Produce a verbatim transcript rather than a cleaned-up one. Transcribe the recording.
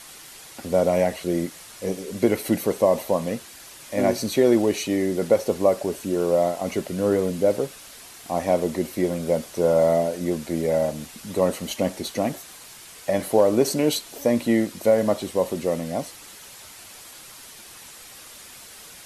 that I actually, a bit of food for thought for me. And mm. I sincerely wish you the best of luck with your uh, entrepreneurial endeavor. I have a good feeling that uh, you'll be um, going from strength to strength. And for our listeners, thank you very much as well for joining us.